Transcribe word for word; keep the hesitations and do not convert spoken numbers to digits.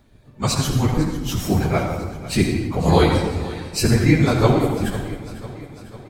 Más que su muerte, su funeral. Sí, como lo hizo. Se metía en el ataúd